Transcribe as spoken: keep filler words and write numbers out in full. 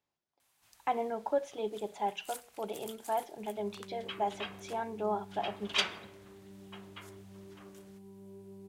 Eine nur kurzlebige Zeitschrift wurde ebenfalls unter dem Titel La Section d'Or veröffentlicht.